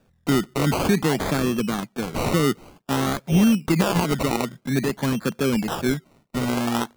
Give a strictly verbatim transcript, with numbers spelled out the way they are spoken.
Dude, I'm super excited about this. So, uh, you did not have a job in the Bitcoin and crypto industry. Uh,